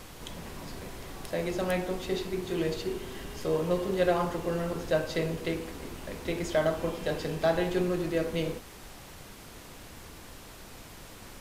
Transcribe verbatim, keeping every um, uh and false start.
I guess আমরা একদম শেষের দিকে চলে এসেছি। সো নতুন যারা এন্টারপ্রেনার হতে যাচ্ছেন, টেক টেক স্টার্ট আপ করতে যাচ্ছেন, তাদের জন্য যদি আপনি